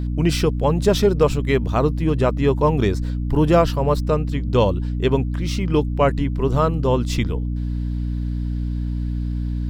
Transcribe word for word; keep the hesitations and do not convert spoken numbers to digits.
উনিশশো পঞ্চাশের দশকে ভারতীয় জাতীয় কংগ্রেস প্রজা সমাজতান্ত্রিক দল এবং কৃষি লোক পার্টি প্রধান দল ছিল।